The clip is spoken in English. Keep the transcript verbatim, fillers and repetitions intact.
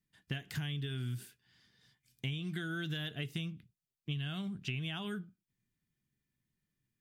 that kind of anger that I think, you know, Jamie Allard